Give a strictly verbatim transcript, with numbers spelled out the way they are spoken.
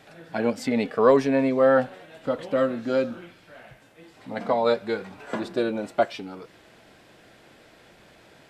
I don't see any corrosion anywhere. Truck started good. I'm gonna call that good. Just did an inspection of it.